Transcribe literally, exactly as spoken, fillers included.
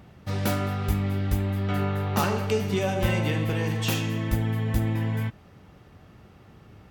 Aj keď ja nejdem preč,